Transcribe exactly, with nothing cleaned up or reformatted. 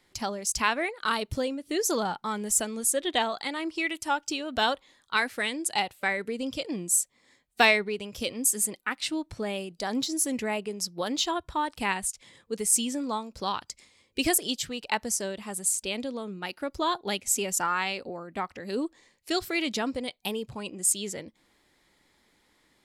Teller's Tavern. I play Methuselah on the Sunless Citadel, and I'm here to talk to you about our friends at Fire Breathing Kittens. Fire Breathing Kittens is an actual play Dungeons and Dragons one-shot podcast with a season-long plot. Because each week episode has a standalone microplot like C S I or Doctor Who, feel free to jump in at any point in the season.